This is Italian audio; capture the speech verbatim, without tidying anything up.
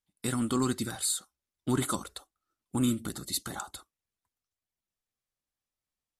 Era un dolore diverso, un ricordo, un impeto disperato.